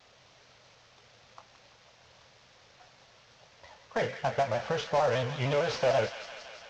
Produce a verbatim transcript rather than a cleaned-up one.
Great, I've got my first bar in. You notice that I've